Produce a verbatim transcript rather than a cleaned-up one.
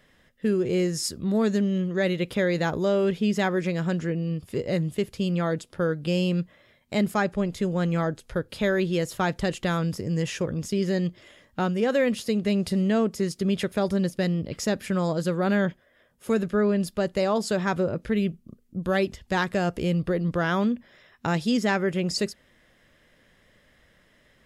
who is more than ready to carry that load. He's averaging one hundred fifteen yards per game and five point two one yards per carry. He has five touchdowns in this shortened season. Um, the other interesting thing to note is Demetric Felton has been exceptional as a runner for the Bruins, but they also have a, a pretty bright backup in Britton Brown. Uh, he's averaging six.